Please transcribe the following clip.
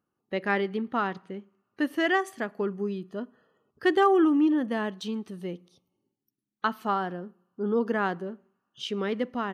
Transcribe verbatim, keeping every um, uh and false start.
pe care din parte, pe fereastra colbuită, cădea o lumină de argint vechi. Afară, în ogradă și mai departe,